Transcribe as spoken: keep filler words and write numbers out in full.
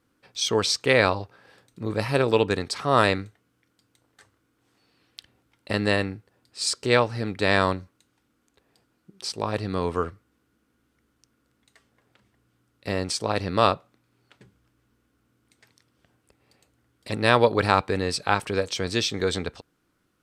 source scale, move ahead a little bit in time, and then scale him down, slide him over, and slide him up. And now what would happen is after that transition goes into play,